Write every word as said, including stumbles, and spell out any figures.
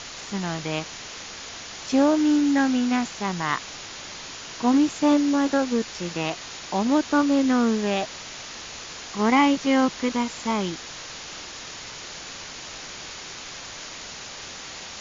すので、町民の皆様、ごみ栓窓口でお求めの上、ご来場ください。